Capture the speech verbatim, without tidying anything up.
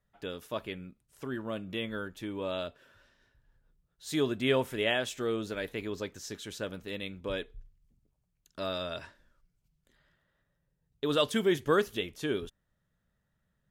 a fucking three-run dinger to uh, seal the deal for the Astros, and I think it was like the sixth or seventh inning, but uh, it was Altuve's birthday, too.